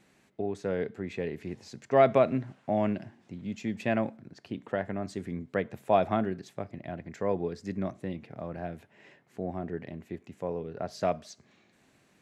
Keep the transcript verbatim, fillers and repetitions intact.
Also appreciate it if you hit the subscribe button on the YouTube channel. Let's keep cracking on, see if we can break the five hundred. It's fucking out of control, boys. Did not think I would have four hundred fifty followers, uh, subs.